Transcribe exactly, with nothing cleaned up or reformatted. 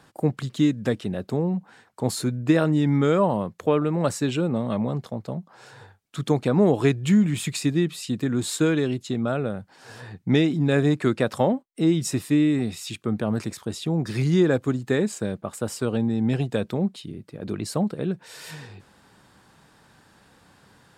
compliqué d'Akhenaton, quand ce dernier meurt, probablement assez jeune, hein, à moins de trente ans. Toutankhamon aurait dû lui succéder puisqu'il était le seul héritier mâle, mais il n'avait que quatre ans et il s'est fait, si je peux me permettre l'expression, griller la politesse par sa sœur aînée Méritaton, qui était adolescente, elle.